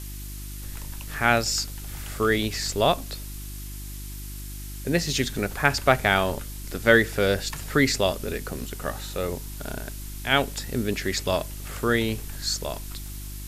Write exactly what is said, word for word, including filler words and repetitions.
has free slot, and this is just going to pass back out the very first free slot that it comes across. So uh, out inventory slot, free slot.